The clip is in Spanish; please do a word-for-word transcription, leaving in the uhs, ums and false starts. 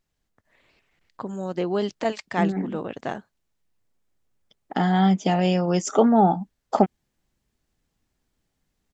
como de vuelta al Mm, cálculo, ¿verdad? ah, ya veo, es como, como